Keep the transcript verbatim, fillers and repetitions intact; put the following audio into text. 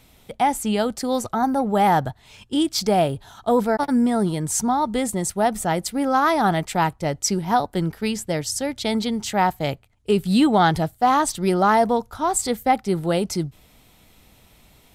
S E O tools on the web. Each day, over a million small business websites rely on Attracta to help increase their search engine traffic. If you want a fast, reliable, cost-effective way to